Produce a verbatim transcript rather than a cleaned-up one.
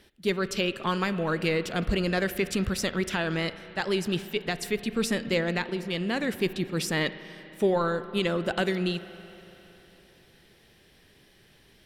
give or take, on my mortgage. I'm putting another fifteen percent retirement. That leaves me, fi- that's fifty percent there, and that leaves me another fifty percent for, you know, the other need.